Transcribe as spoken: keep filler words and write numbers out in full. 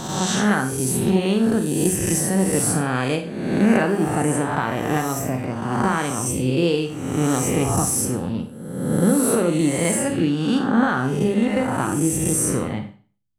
appassionanti strumento di espressione personale in grado di far esaltare la nostra creatività, le nostre idee, le nostre passioni. Non solo business quindi, ma anche libertà di espressione.